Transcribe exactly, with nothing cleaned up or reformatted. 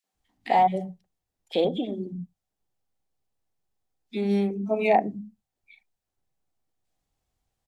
Đây, thế thì ừ, công nhận.